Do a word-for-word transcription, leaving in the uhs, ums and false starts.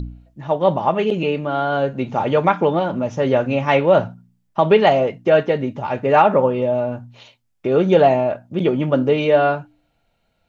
Không có bỏ mấy cái game ờ, điện thoại vô mắt luôn á, mà sao giờ nghe hay quá à. Không biết là chơi trên điện thoại cái đó rồi ờ, kiểu như là ví dụ như mình đi ờ,